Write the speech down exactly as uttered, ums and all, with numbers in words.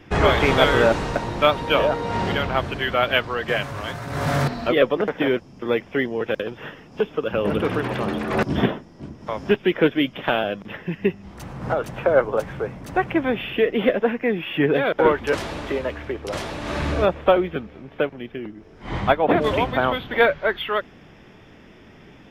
Right, so that's done. Yeah. We don't have to do that ever again, right? Yeah, but let's do it for like three more times. Just for the hell of it. Three more times. Um, Just because we can. That was terrible X P. That gives a shit, yeah, that gives a shit. Yeah, or just seeing X P for that. A thousand and seventy-two. I got yeah, fourteen pounds. Aren't we supposed to get extra